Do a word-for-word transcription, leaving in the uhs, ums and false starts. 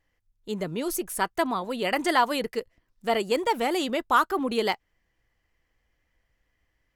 இந்த மியூசிக் சத்தமாவும் எடஞ்சலாவும் இருக்கு, வேற எந்த வேலையுமே பாக்க முடியல.